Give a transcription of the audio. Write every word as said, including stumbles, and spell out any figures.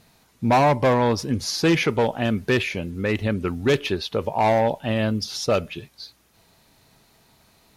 Marlborough's insatiable ambition made him the richest of all Anne's subjects.